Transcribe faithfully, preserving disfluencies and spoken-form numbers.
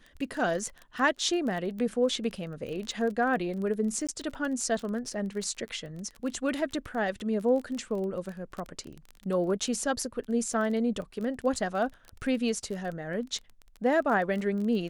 because, had she married before she became of age, her guardian would have insisted upon settlements and restrictions which would have deprived me of all control over her property. Nor would she subsequently sign any document whatever previous to her marriage, thereby rendering me